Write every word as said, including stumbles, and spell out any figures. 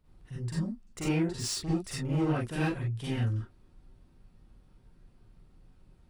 And don't dare to speak to me like that again.